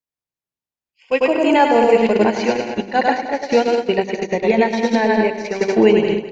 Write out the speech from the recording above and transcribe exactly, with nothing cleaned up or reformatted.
Fue coordinador de formación y capacitación de la Secretaría Nacional de Acción Juvenil.